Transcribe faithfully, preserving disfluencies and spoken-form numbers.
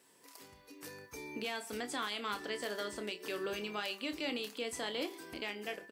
ഗ്യാസുമ്മ ചായ മാത്രമേ ചില ദിവസം വെക്കുള്ളൂ. ഇനി വൈകിയൊക്കെ എണീക്കുക വെച്ചാൽ രണ്ടടുപ്പ്